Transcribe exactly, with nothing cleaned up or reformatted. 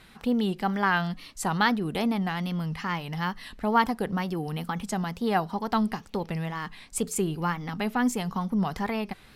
ที่มีกำลังสามารถอยู่ได้นานๆในเมืองไทยนะคะเพราะว่าถ้าเกิดมาอยู่ในก่อนที่จะมาเที่ยวเขาก็ต้องกักตัวเป็นเวลาสิบสี่วันนะไปฟังเสียงของคุณหมอทะเรศกัน